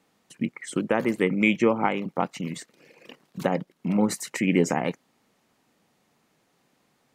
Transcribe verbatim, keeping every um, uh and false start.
week. So that is the major high impact news that most traders are